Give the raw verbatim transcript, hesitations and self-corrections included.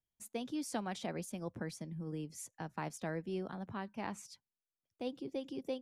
Thank you so much to every single person who leaves a five-star review on the podcast. Thank you, thank you, thank